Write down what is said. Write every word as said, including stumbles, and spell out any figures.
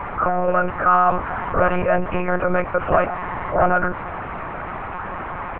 Cool and calm, ready and eager to make the flight. one hundred.